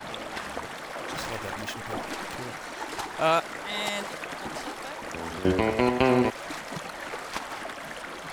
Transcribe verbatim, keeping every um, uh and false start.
Just love that mission point. Cool. Uh, and...